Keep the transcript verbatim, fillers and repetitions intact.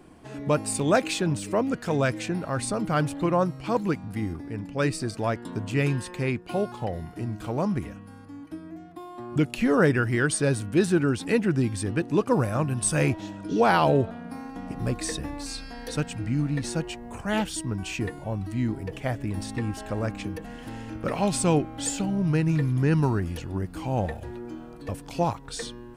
But selections from the collection are sometimes put on public view in places like the James K. Polk Home in Columbia. The curator here says visitors enter the exhibit, look around, and say, "Wow!" It makes sense. Such beauty, such craftsmanship on view in Kathy and Steve's collection, but also so many memories recalled of clocks